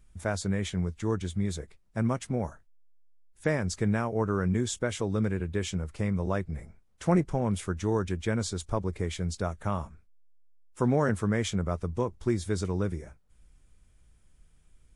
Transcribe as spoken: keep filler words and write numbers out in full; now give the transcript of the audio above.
fascination with George's music, and much more. Fans can now order a new special limited edition of Came the Lightning, twenty Poems for George at genesis publications dot com. For more information about the book, please visit Olivia.